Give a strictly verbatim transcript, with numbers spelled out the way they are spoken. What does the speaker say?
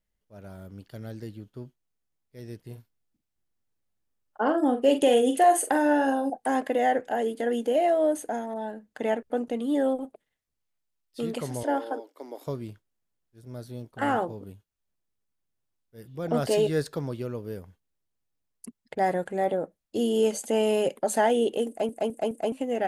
para mi canal de YouTube. ¿Qué hay de ti? Ah, ok, ¿te dedicas a, a crear, a editar videos, a crear contenido? ¿En Sí, qué estás trabajando? como, como hobby. Es más bien como un Ah, hobby. Eh, Bueno, ok, así yo es como yo lo veo. claro, claro. Y este, o sea, y en, en, en, en en general.